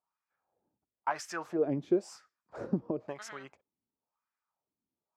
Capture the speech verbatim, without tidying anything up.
I still feel anxious about next week.